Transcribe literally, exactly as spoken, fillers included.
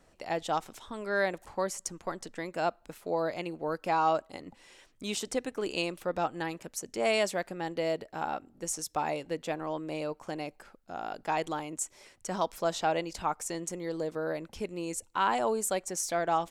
the edge off of hunger. And of course, it's important to drink up before any workout. And you should typically aim for about nine cups a day as recommended. Uh, this is by the general Mayo Clinic uh, guidelines to help flush out any toxins in your liver and kidneys. I always like to start off